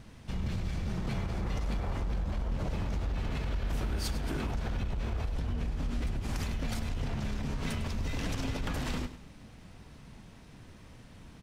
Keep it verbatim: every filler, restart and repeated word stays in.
This will do.